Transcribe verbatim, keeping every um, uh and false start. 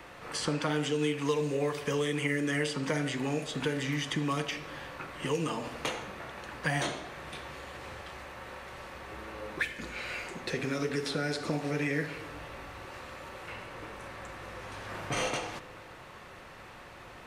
Sometimes you'll need a little more fill in here and there. Sometimes you won't. Sometimes you use too much. You'll know. Bam. Take another good sized clump of it here.